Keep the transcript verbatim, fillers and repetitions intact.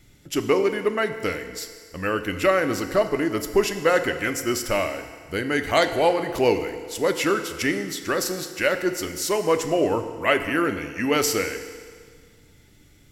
its ability to make things. American Giant is a company that's pushing back against this tide. They make high-quality clothing, sweatshirts, jeans, dresses, jackets, and so much more right here in the U S A.